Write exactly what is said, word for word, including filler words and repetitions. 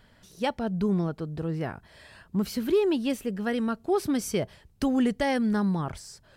Я подумала тут, друзья, мы все время, если говорим о космосе, то улетаем на Марс.